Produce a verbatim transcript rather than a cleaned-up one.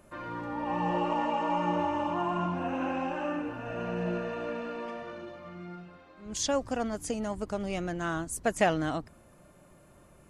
Mszę koronacyjną wykonujemy na specjalne okazje.